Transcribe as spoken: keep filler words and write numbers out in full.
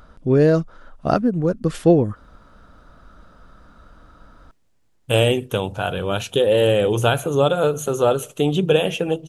Well, I've been wet before. É, então, cara, eu acho que é usar essas horas, essas horas que tem de brecha, né?